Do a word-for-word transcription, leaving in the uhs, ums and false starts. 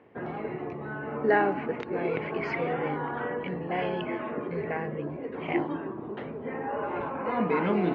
Love with life is heaven, and life in loving hell.